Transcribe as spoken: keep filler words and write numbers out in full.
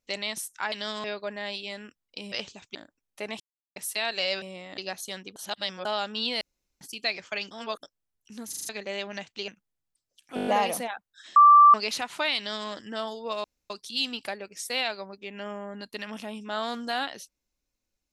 tenés, ay, no veo con alguien, eh, es la tenés que sea, le dé eh, explicación, tipo, se ha invitado a mí de una cita que fuera incómodo, no sé, que le dé una explicación. Claro. Lo que sea. Como que ya fue, no, no hubo química, lo que sea, como que no, no tenemos la misma onda.